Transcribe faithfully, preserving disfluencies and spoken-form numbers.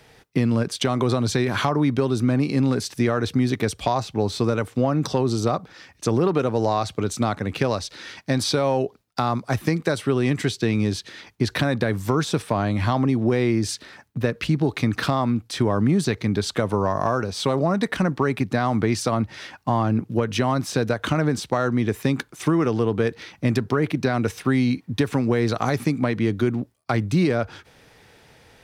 inlets. John goes on to say, how do we build as many inlets to the artist's music as possible so that if one closes up, it's a little bit of a loss, but it's not going to kill us? And so um, I think that's really interesting is, is kind of diversifying how many ways that people can come to our music and discover our artists. So I wanted to kind of break it down based on, on what John said. That kind of inspired me to think through it a little bit and to break it down to three different ways I think might be a good idea.